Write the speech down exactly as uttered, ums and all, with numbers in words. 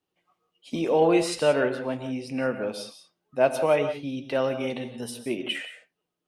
He always stutters when he's nervous. That's why he delegated the speech.